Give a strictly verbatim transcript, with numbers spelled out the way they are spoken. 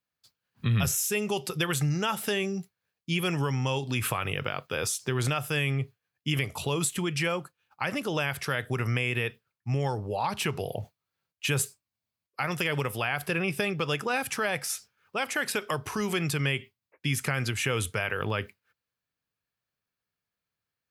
Mm-hmm. A single. T- there was nothing even remotely funny about this. There was nothing even close to a joke. I think a laugh track would have made it more watchable. Just I don't think I would have laughed at anything, but like laugh tracks, laugh tracks are proven to make these kinds of shows better. Like